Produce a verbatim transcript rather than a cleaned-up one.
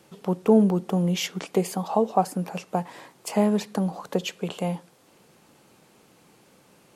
бүдүүн бүдүүн иш үлдээсэн хов хоосон талбай цайвартан угтаж билээ.